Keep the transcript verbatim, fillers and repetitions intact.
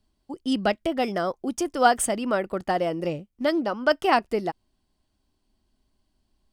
ಈ ಬಟ್ಟೆಗಳ್ನ ಉಚಿತ್ವಾಗ್ ಸರಿ ಮಾಡ್ಕೊಡ್ತಾರೆ ಅಂದ್ರೆ ನಂಗ್ ನಂಬಕ್ಕೇ ಆಗ್ತಿಲ್ಲ!